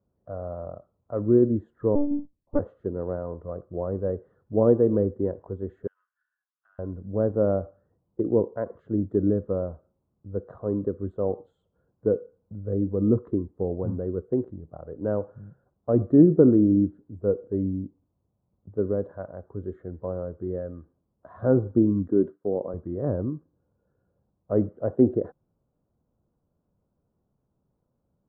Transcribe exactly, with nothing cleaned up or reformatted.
uh, a really strong question around like why they why they made the acquisition and whether it will actually deliver the kind of results that they were looking for when mm. they were thinking about it. Now, mm. I do believe that the the Red Hat acquisition by I B M has been good for I B M. I I think it